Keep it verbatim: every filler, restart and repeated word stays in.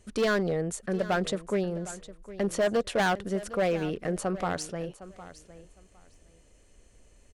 the onions and a bunch of greens, and serve the trout with its gravy and some parsley.